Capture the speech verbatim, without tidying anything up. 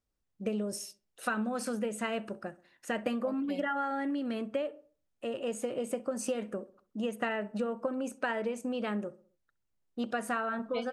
de los famosos de esa época. O sea, tengo muy Ok. grabado en mi mente eh, ese, ese concierto y estar yo con mis padres mirando y pasaban Ok. cosas